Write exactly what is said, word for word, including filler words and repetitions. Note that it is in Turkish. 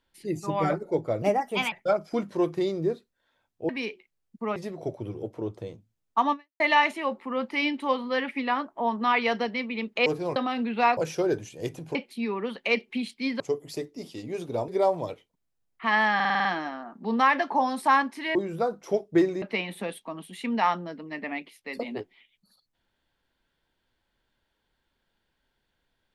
Şey, Doğru. siperli kokar. Neden? Çünkü Evet. Siper full proteindir. Bir protein. bir kokudur o protein. Ama mesela şey o protein tozları filan onlar ya da ne bileyim et Protein zaman güzel Ama şöyle düşün. Etin pro- et yiyoruz. Et piştiği zaman çok yüksek değil ki. yüz gram gram var. ha bunlar da konsantre O yüzden çok belli. protein söz konusu. Şimdi anladım ne demek istediğini. Tabii.